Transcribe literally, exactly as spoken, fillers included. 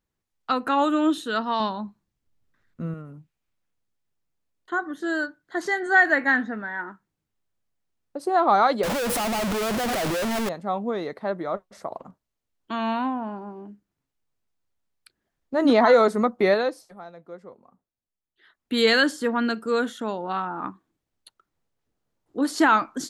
哦，高中时候，嗯，他不是，他现在在干什么呀？他现在好像也会发发歌，但感觉他演唱会也开的比较少了。哦，那你还有什么别的喜欢的歌手吗？别的喜欢的歌手啊，我想